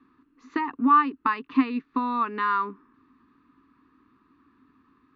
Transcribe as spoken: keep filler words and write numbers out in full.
Set white by K four now.